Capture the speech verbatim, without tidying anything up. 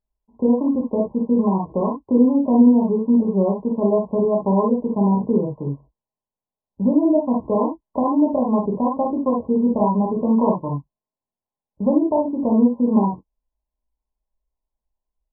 και έχουν πιστέψει με αυτό και είναι ικανοί να ζήσουν τις ζωές τους ελεύθεροι από όλες τις αμαρτίες τους. Δίνοντας αυτό, κάνουμε πραγματικά κάτι που αξίζει πράγματι τον κόπο. Δεν υπάρχει κανείς ημάς